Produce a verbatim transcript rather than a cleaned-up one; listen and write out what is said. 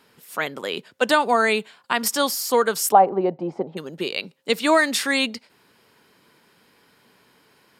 friendly. But don't worry, I'm still sort of slightly a decent human being. If you're intrigued,